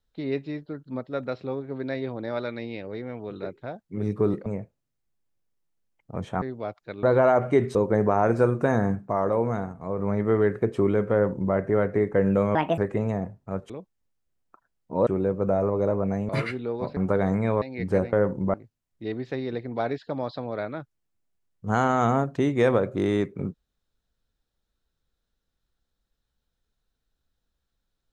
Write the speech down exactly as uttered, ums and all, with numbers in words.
कि ये चीज तो मतलब दस लोगों के बिना ये होने वाला नहीं है, वही मैं बोल रहा था बिल्कुल कि नहीं है। और शाम पे भी बात कर को लो। अगर आपकी तो कहीं बाहर चलते हैं पहाड़ों में, और वहीं पे बैठ के चूल्हे पे बाटी वाटी कंडों में बाटी सेकेंगे, और लो, और चूल्हे पे दाल वगैरह और बनाएंगे भी लोगों और से हम तक आएंगे और करेंगे जैसे बा... करेंगे ये भी सही है, लेकिन बारिश का मौसम हो रहा है ना। हाँ हाँ ठीक है बाकी।